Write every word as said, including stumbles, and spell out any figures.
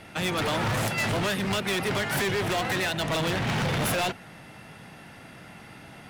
ही बताऊँ, और मैं हिम्मत नहीं हुई थी, बट फिर भी ब्लॉग के लिए आना पड़ा मुझे। फिलहाल